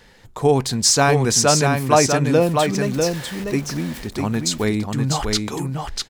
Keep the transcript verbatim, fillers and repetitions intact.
Caught and sang the sun in flight and learned too late. They grieved it on its way. Do not go.